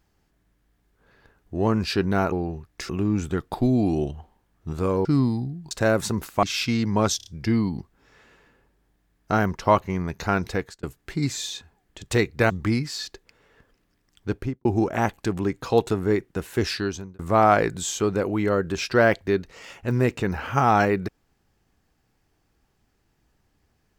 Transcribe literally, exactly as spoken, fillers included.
One should not to lose their cool, though two have some fight she must do. I am talking in the context of peace, to take down the beast. The people who actively cultivate the fissures and divides so that we are distracted and they can hide.